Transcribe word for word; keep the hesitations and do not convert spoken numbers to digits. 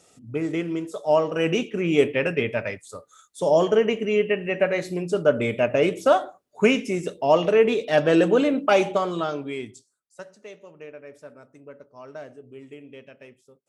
Built-in means already created data types. So already created data types means the data types which is already available in Python language. Such type of data types are nothing but called as built-in data types.